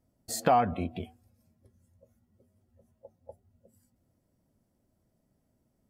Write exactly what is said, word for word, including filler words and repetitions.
star dt.